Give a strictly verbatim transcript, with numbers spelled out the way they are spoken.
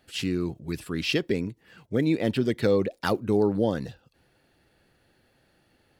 shoe with free shipping when you enter the code outdoor one.